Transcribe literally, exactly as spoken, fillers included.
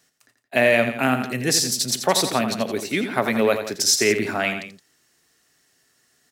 Um, and in this instance, Proserpine is not with you, having elected to stay behind